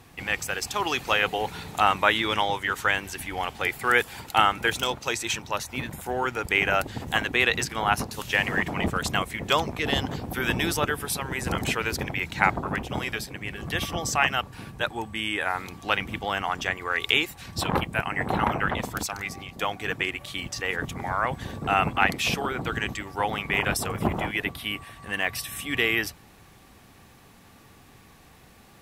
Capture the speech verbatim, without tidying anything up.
mix that is totally playable um, by you and all of your friends if you want to play through it. Um, there's no PlayStation Plus needed for the beta, and the beta is going to last until January twenty-first. Now, if you don't get in through the newsletter for some reason, I'm sure there's going to be a cap originally. There's going to be an additional sign-up that will be um, letting people in on January eighth, so keep that on your calendar if for some reason you don't get a beta key today or tomorrow. Um, I'm sure that they're going to do rolling beta, so if you do get a key in the next few days,